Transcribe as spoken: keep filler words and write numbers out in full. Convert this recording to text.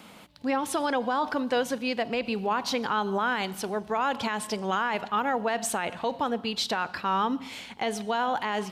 We also want to welcome those of you that may be watching online. So we're broadcasting live on our website, hope on the beach dot com, as well as